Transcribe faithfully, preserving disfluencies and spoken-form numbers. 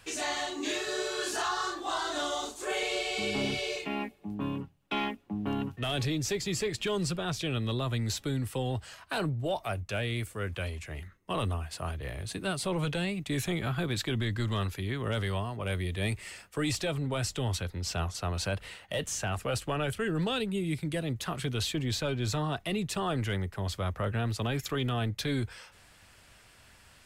News on one oh three. nineteen sixty-six, John Sebastian and the Loving Spoonful. And what a day for a daydream. What a nice idea. Is it that sort of a day? Do you think? I hope it's going to be a good one for you, wherever you are, whatever you're doing. For East Devon, West Dorset and South Somerset, it's Southwest one oh three. Reminding you, you can get in touch with us should you so desire any time during the course of our programmes on oh three nine two